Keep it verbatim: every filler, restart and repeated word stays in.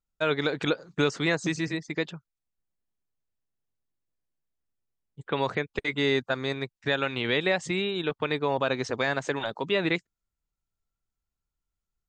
Claro, que lo, que lo, que lo subían, sí, sí, sí, sí, cacho. Es como gente que también crea los niveles así y los pone como para que se puedan hacer una copia directa.